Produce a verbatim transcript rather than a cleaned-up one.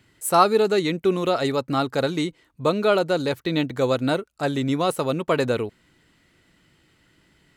ಸಾವಿರದ ಎಂಟುನೂರ ಐವತ್ನಾಲ್ಕರಲ್ಲಿ, ಬಂಗಾಳದ ಲೆಫ್ಟಿನೆಂಟ್ ಗವರ್ನರ್ ಅಲ್ಲಿ ನಿವಾಸವನ್ನು ಪಡೆದರು.